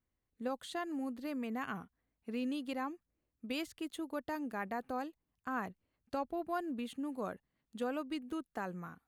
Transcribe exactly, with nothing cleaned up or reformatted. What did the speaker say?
ᱞᱚᱠᱥᱟᱱ ᱢᱩᱫᱽᱨᱮ ᱢᱮᱱᱟᱜᱼᱟ ᱨᱤᱱᱤᱜᱮᱨᱟᱢ, ᱵᱮᱥ ᱠᱤᱪᱷᱩ ᱜᱚᱴᱟᱝ ᱜᱟᱰᱟ ᱛᱚᱞ ᱟᱨ ᱛᱚᱯᱳᱵᱚᱱ ᱵᱤᱥᱱᱩᱜᱚᱲ ᱡᱚᱞᱚᱵᱤᱫᱩᱛ ᱛᱟᱞᱢᱟ ᱾